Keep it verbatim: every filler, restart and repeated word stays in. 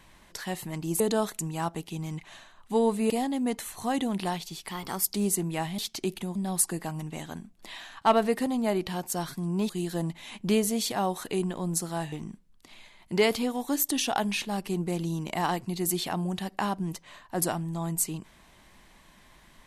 Treffen in diesem jedoch im Jahr beginnen, wo wir gerne mit Freude und Leichtigkeit aus diesem Jahr nicht ignorant hinausgegangen wären. Aber wir können ja die Tatsachen nicht ignorieren, die sich auch in unserer hüllen. Der terroristische Anschlag in Berlin ereignete sich am Montagabend, also am neunzehnten